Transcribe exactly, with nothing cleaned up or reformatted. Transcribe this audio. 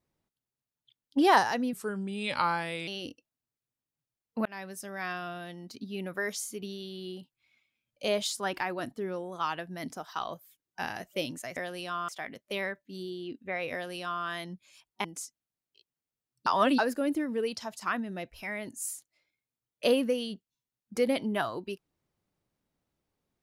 Yeah, I mean For me, I I when I was around university-ish, like, I went through a lot of mental health, uh, things. I early on started therapy very early on, and I was going through a really tough time, and my parents, A, they didn't know be